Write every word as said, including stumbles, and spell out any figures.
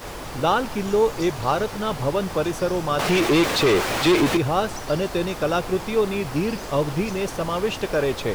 લાલ કિલ્લો એ ભારતના ભવન પરિસરોમાંથી એક છે જે ઇતિહાસ અને તેની કલાકૃતિઓની દીર્ઘ અવધિને સમાવિષ્ટ કરે છે.